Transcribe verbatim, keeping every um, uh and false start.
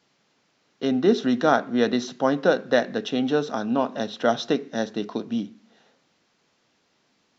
In this regard we are disappointed that the changes are not as drastic as they could be